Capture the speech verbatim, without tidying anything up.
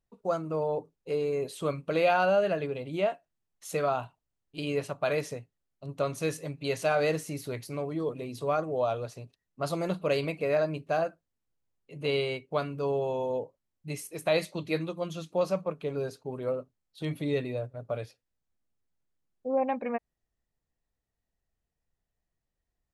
cuando eh, su empleada de la librería se va y desaparece. Entonces empieza a ver si su exnovio le hizo algo o algo así. Más o menos por ahí me quedé a la mitad de cuando dis- está discutiendo con su esposa porque lo descubrió su infidelidad, me parece. Y bueno, en primer